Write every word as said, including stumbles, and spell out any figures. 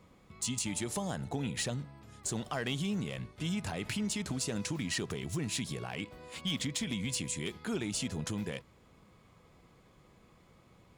其解决方案供应商从二零一一年第一台拼接图像处理设备问世以来，一直致力于解决各类系统中的